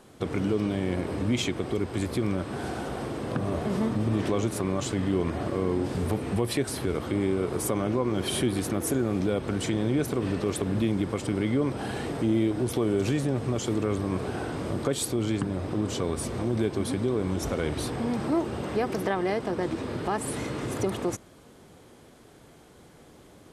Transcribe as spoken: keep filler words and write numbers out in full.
Определенные вещи, которые позитивно угу. будут ложиться на наш регион во всех сферах. И самое главное, все здесь нацелено для привлечения инвесторов, для того, чтобы деньги пошли в регион и условия жизни наших граждан, качество жизни улучшалось. Мы для этого все делаем и стараемся. Ну, я поздравляю тогда вас с тем, что